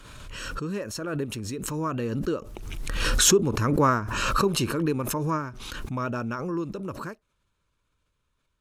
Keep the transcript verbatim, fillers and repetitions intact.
Hứa hẹn sẽ là đêm trình diễn pháo hoa đầy ấn tượng. Suốt một tháng qua, không chỉ các đêm bắn pháo hoa mà Đà Nẵng luôn tấp nập khách.